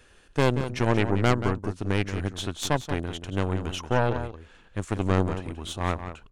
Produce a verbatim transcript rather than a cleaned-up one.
Then Johnny remembered that the Major had said something as to knowing Miss Crawley, and for the moment he was silent.